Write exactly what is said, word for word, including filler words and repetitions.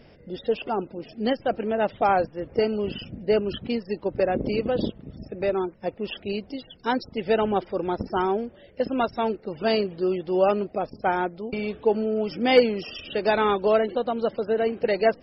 dos seus campos. Nesta primeira fase temos, demos quinze cooperativas, receberam aqui os kits. Antes tiveram uma formação, essa é uma ação que vem do, do ano passado e como os meios chegaram agora, então estamos a fazer a entrega.